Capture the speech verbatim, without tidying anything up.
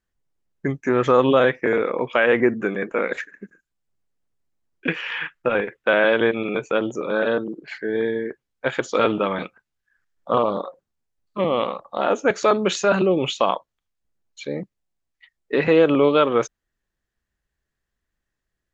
انت ما شاء الله عليك واقعية جدا يعني. تمام. طيب تعالي نسأل سؤال في آخر سؤال ده معانا. اه اه أسألك سؤال مش سهل ومش صعب. ماشي. ايه هي اللغة